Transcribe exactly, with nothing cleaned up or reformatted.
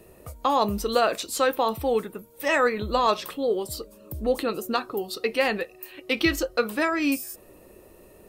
arms lurch so far forward with the very large claws walking on its knuckles. Again, it gives a very